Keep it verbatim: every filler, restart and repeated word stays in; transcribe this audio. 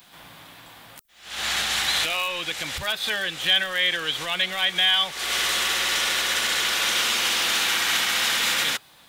So the compressor and generator is running right now.